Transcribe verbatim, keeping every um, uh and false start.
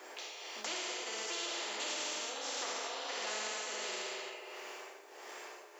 This is the secret message from all the guys today.